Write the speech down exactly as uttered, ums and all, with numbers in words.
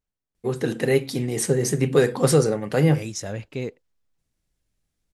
Me gusta el trekking y eso, ese tipo de cosas de la montaña. Ey, ¿sabes qué?